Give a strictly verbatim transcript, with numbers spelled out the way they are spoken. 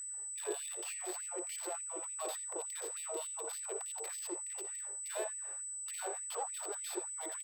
iki yüz yirmi üç güzel bölüm başka podcast'ı yalan bakışlarımı çok hissettik ve yani çok özlemişim bugün